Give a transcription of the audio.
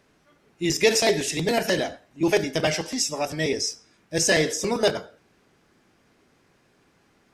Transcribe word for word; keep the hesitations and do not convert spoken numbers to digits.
Yezga-d Saɛid U Sliman ar tala, yufa-d i tmeɛcuqt-is dɣa tenna-as: A Saɛid, tessneḍ baba?